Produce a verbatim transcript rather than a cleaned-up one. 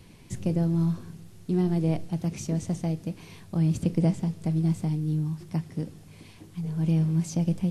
ですけども、今まで私を支えて応援してくださった皆さんにも深くあのお礼を申し上げたい